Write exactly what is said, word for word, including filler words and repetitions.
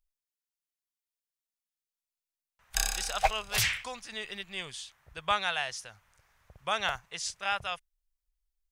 Dit is de afgelopen week continu in het nieuws. De Banga-lijsten. Banga is straataf.